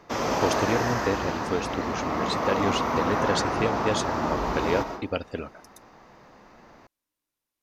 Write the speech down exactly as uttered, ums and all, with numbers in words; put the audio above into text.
Posteriormente realizó estudios universitarios de Letras y Ciencias en Montpellier y Barcelona.